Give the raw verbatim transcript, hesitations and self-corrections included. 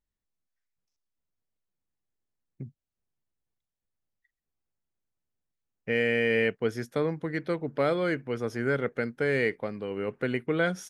Eh, pues sí he estado un poquito ocupado y pues así de repente cuando veo películas,